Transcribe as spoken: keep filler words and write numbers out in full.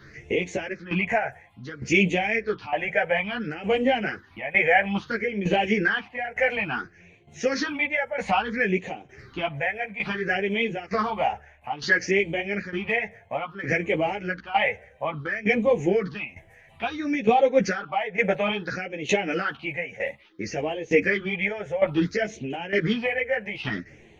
एक सारिफ ने लिखा, जब जी जाए तो थाली का बैंगन ना बन जाना, यानी गैर मुस्तकिल मिजाजी ना इख्तियार कर लेना। सोशल मीडिया पर सारिफ ने लिखा कि अब बैंगन की खरीदारी में इजाफा होगा। हर शख्स एक बैंगन खरीदे और अपने घर के बाहर लटकाए और बैंगन को वोट दें। कई उम्मीदवारों को चारपाई भी बतौर इंतखाबी निशान अलाट की गई है। इस हवाले से कई वीडियोस और दिलचस्प नारे भी ज़ेरे गर्दिश हैं।